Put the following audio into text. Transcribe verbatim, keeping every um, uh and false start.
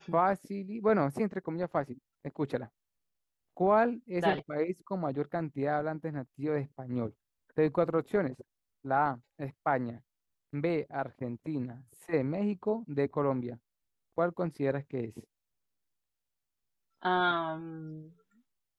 Fácil y, bueno, sí, entre comillas fácil. Escúchala. ¿Cuál es el Dale. país con mayor cantidad de hablantes nativos de español? Te doy cuatro opciones. La A, España. B, Argentina. C, México. D, Colombia. ¿Cuál consideras que es? Am,